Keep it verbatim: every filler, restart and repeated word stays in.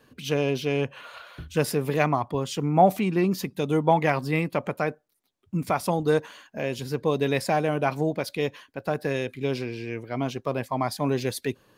Je, je, je sais vraiment pas. Mon feeling, c'est que tu as deux bons gardiens. Tu as peut-être une façon de, euh, je sais pas, de laisser aller un Darvaux parce que peut-être, euh, puis là, je, je, vraiment, j'ai pas d'informations, là, je spécule